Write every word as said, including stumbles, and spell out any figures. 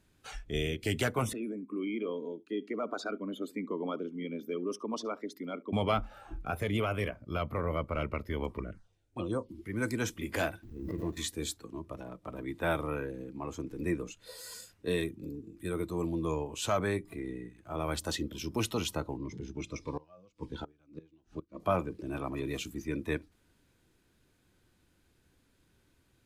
Eh, ¿qué, ¿Qué ha conseguido incluir o, o qué, qué va a pasar con esos cinco coma tres millones de euros? ¿Cómo se va a gestionar? ¿Cómo va a hacer llevadera la prórroga para el Partido Popular? Bueno, yo primero quiero explicar en qué consiste esto, ¿no? Para, para evitar eh, malos entendidos. Eh, quiero que todo el mundo sabe que Álava está sin presupuestos, está con unos presupuestos prorrogados porque Javier Andrés no fue capaz de obtener la mayoría suficiente